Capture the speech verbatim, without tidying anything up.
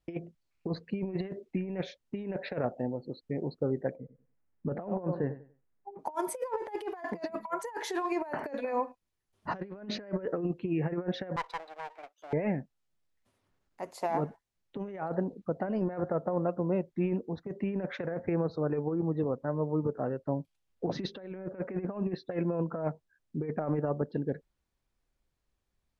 एक उसकी मुझे तीन अक्ष, तीन अक्षर आते हैं बस उसके, उस कविता के। बताऊं कौन से? कौन सी कविता की बात कर रहे हो, कौन से अक्षरों की बात कर रहे हो? हरिवंश राय, उनकी हरिवंश राय बच्चन है। अच्छा, तुम्हें याद पता नहीं, मैं बताता हूँ ना तुम्हें। तीन उसके तीन अक्षर है फेमस वाले, वही मुझे पता है, मैं वही बता देता हूँ। उसी स्टाइल में करके दिखाऊं जिस स्टाइल में उनका बेटा अमिताभ बच्चन करके।